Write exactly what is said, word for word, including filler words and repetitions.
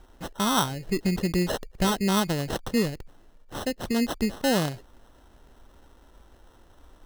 I who introduced that novelist to it six months before.